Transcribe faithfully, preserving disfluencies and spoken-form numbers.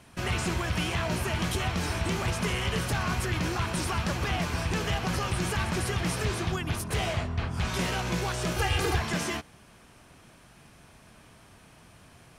Nation with the hours that he kept. He wasted his time treating life just like a bed. He'll never close his eyes cause he'll be snoozing when he's dead. Get up and wash your face, pack your shit.